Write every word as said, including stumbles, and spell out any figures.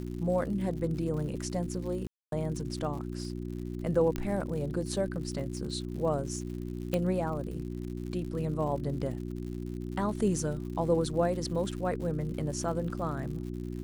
Morton had been dealing extensively in lands and stocks, and though apparently in good circumstances, was, in reality, deeply involved in debt. Althesa, although as white as most white women in a southern clime,